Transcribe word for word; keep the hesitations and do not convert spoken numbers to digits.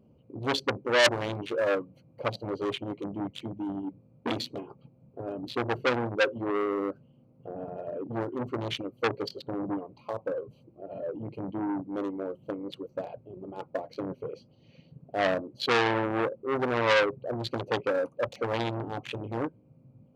just the broad range of customization you can do to the base map. Um, so the thing that your uh, your information of focus is going to be on top of, uh, you can do many more things with that in the Mapbox interface. Um, so we're gonna, I'm just going to take a, a terrain option here.